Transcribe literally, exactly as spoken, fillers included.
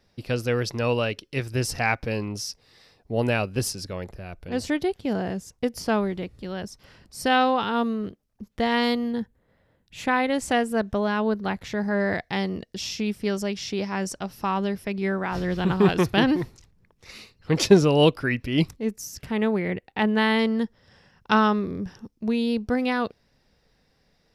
because there was no like, if this happens, well, now this is going to happen. It's ridiculous. It's so ridiculous. So um, then Shaeeda says that Bilal would lecture her and she feels like she has a father figure rather than a husband. Which is a little creepy. It's kind of weird. And then um, we bring out